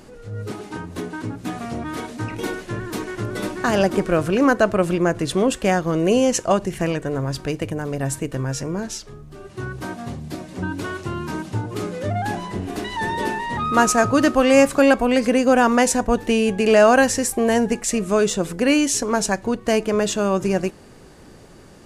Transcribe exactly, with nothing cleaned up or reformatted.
Αλλά και προβλήματα, προβληματισμούς και αγωνίες, ό,τι θέλετε να μας πείτε και να μοιραστείτε μαζί μας. Μας ακούτε πολύ εύκολα, πολύ γρήγορα μέσα από την τηλεόραση στην ένδειξη Voice of Greece. Μας ακούτε και μέσω διαδικτύου